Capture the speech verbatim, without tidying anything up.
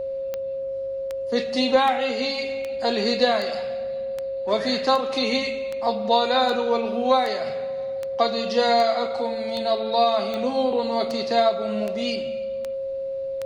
في اتباعه الهداية وفي تركه الضلال والغواية. قد جاءكم من الله نور وكتاب مبين.